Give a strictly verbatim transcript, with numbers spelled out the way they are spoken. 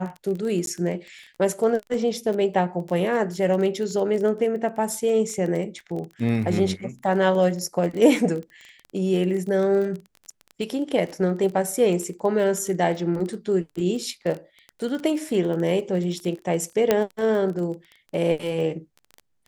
tudo isso, né? Mas quando a gente também está acompanhado, geralmente os homens não têm muita paciência, né? Tipo, a gente quer Uhum. ficar na loja escolhendo e eles não fiquem quietos, não têm paciência. E como é uma cidade muito turística, tudo tem fila, né? Então a gente tem que estar esperando. é,